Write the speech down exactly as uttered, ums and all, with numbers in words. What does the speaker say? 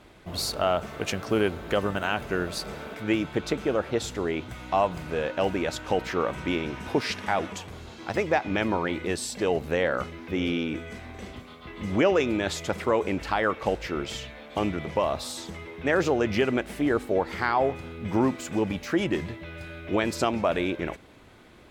Uh, which included government actors. The particular history of the L D S culture of being pushed out, I think that memory is still there. The willingness to throw entire cultures under the bus. There's a legitimate fear for how groups will be treated when somebody, you know,